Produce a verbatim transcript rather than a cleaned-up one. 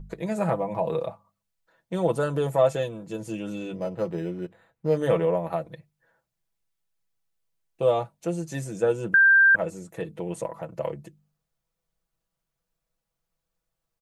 应该是还蛮好的啊。因为我在那边发现一件事，就是蛮特别，就是那边有流浪汉呢。对啊，就是即使在日本，还是可以多少看到一点。